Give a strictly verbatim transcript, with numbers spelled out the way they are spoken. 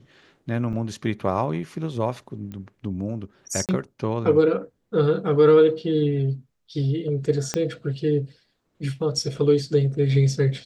né, no mundo espiritual e filosófico do, do mundo, Sim. Eckhart Tolle. Agora, aham, agora olha que, que interessante, porque, de fato, você falou isso da inteligência artificial.